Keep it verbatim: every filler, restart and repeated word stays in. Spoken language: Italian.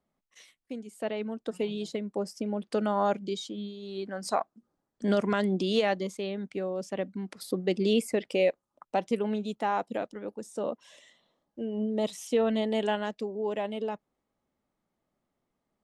Quindi sarei molto felice in posti molto nordici, non so, Normandia ad esempio, sarebbe un posto bellissimo perché a parte l'umidità, però è proprio questo immersione nella natura, nella